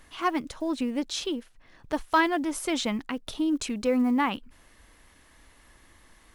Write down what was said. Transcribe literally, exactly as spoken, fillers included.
I haven't told you the chief, the final decision I came to during the night.